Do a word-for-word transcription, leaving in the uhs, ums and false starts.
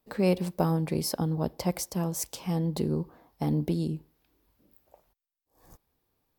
creative boundaries on what textiles can do and be.